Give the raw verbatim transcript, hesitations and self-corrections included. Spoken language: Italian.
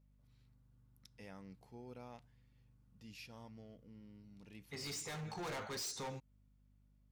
è ancora, diciamo, un riflesso. Esiste ancora questo